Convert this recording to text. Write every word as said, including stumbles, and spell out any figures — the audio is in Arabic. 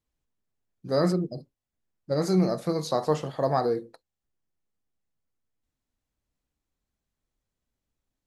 ده نازل ده نازل من ألفين وتسعتاشر، حرام عليك.